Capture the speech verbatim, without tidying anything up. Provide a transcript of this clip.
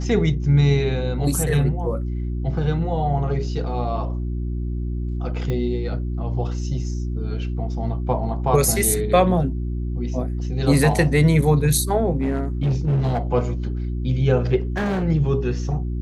C'est huit, mais euh, mon Oui, frère c'est et huit, moi, ouais. mon frère et moi, on a réussi à, à créer, à, à avoir six, euh, je pense. On n'a pas, on n'a pas atteint Aussi, c'est les, les pas douze. mal. Oui, c'est Ouais. c'est déjà Ils ça. étaient des niveaux de sang ou bien? Ils- non, pas du tout. Il y avait un niveau de sang